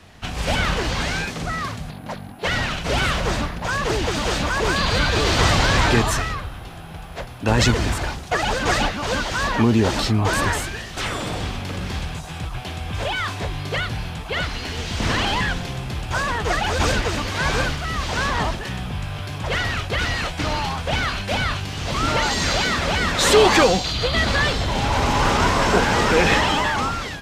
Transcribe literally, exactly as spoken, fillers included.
月英、大丈夫ですか？無理は禁物です。消去！